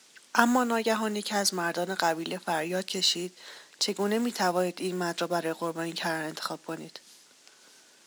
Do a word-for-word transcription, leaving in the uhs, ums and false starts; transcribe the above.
اما ناگهان یکی از مردان قبیله فریاد کشید: چگونه میتوانید این مرد را برای قربانی کردن انتخاب کنید؟